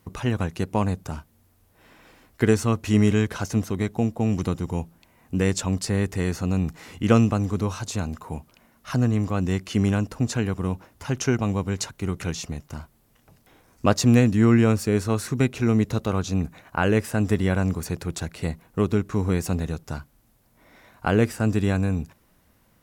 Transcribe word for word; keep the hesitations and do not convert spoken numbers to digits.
팔려갈 게 뻔했다. 그래서 비밀을 가슴속에 꽁꽁 묻어두고 내 정체에 대해서는 이런 반구도 하지 않고 하느님과 내 기민한 통찰력으로 탈출 방법을 찾기로 결심했다. 마침내 뉴올리언스에서 수백 킬로미터 떨어진 알렉산드리아란 곳에 도착해 로돌프호에서 내렸다. 알렉산드리아는